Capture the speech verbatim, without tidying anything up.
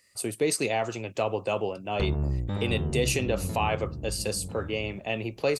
So he's basically averaging a double-double a night in addition to five assists per game. And he plays